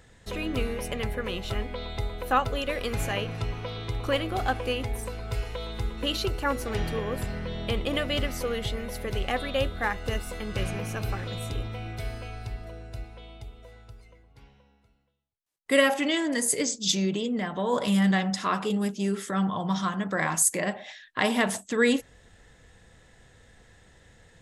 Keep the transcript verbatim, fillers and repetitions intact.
Industry news and information, thought leader insight, clinical updates, patient counseling tools, and innovative solutions for the everyday practice and business of pharmacy. Good afternoon, this is Judy Neville, and I'm talking with you from Omaha, Nebraska. I have three